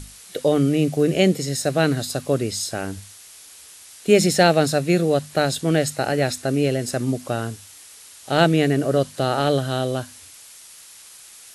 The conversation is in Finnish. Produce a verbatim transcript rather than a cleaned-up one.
on niin kuin entisessä vanhassa kodissaan. Tiesi saavansa virua taas monesta ajasta mielensä mukaan. Aamiainen odottaa alhaalla.